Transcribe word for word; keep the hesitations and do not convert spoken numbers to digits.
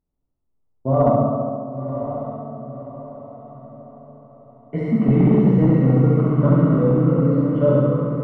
Es increíble esa escena que me estás contando, de verdad no la había escuchado.